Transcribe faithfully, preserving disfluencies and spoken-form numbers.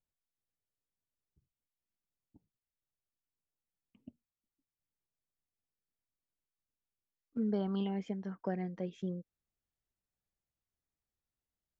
B, mil novecientos cuarenta y cinco.